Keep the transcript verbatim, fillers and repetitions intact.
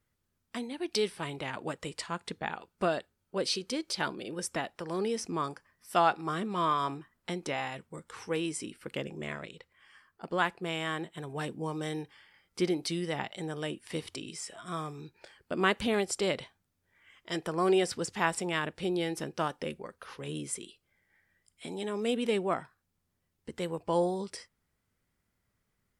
I never did find out what they talked about, but what she did tell me was that Thelonious Monk thought my mom and dad were crazy for getting married. A black man and a white woman didn't do that in the late fifties, um, but my parents did. And Thelonious was passing out opinions and thought they were crazy. And, you know, maybe they were, but they were bold